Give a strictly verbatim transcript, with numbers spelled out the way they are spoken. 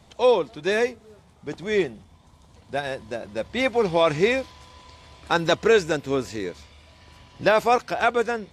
all today between the, the, the people who are here and the president who is here. لا فرق أبدا